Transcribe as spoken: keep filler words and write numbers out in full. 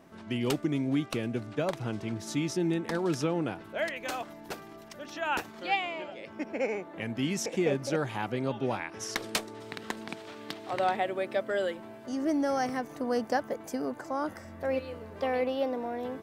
The opening weekend of dove hunting season in Arizona. There you go. Good shot. Yay! And these kids are having a blast. Although I had to wake up early. Even though I have to wake up at two o'clock, three thirty in the morning.